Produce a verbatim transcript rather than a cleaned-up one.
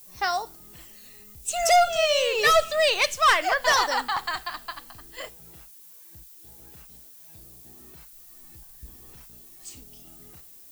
Help. Two! No, three! It's fine, we're building!